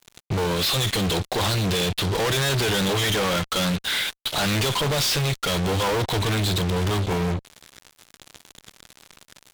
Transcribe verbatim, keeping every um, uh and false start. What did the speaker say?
뭐 선입견도 없고 한데, 또 어린애들은 오히려 약간 안 겪어봤으니까 뭐가 옳고 그른지도 모르고